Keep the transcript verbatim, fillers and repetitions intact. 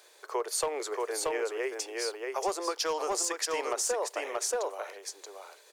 recorded songs with him in the early eighties. I wasn't much older than sixteen myself, I hasten to add.